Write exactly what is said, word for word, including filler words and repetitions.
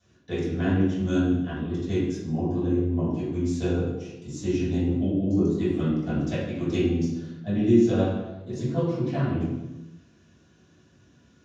data management, analytics, modeling, market research, decisioning, all, all those different kind of technical teams. And it is a, it's a cultural challenge.